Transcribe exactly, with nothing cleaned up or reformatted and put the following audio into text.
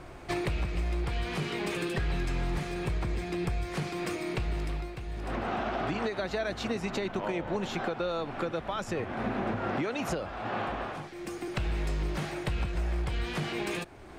Din degajarea, cine ziceai tu că e bun și că dă, că dă pase? Ioniță.